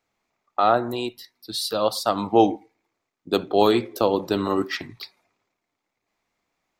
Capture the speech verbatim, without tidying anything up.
"I need to sell some wool," the boy told the merchant.